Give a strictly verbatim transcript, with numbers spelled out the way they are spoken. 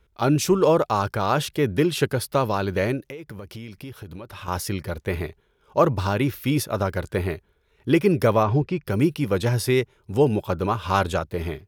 انشول اور آکاش کے دل شکستہ والدین ایک وکیل کی خدمت حاصل کرتے ہیں اور بھاری فیس ادا کرتے ہیں، لیکن گواہوں کی کمی کی وجہ سے وہ مقدمہ ہار جاتے ہیں۔